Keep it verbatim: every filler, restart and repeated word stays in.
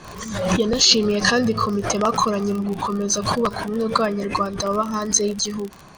Yanashimiye kandi komite bakoranye mu gukomeza kubaka ubumwe bw'Abanyarwanda baba hanze y'igihugu.